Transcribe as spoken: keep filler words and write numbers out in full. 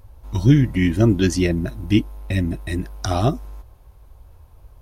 Rue du vingt-deuxième B M N A,